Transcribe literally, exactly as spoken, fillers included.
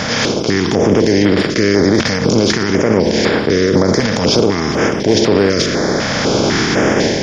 El conjunto que, que dirige Neska Garitano eh, mantiene, conserva puesto de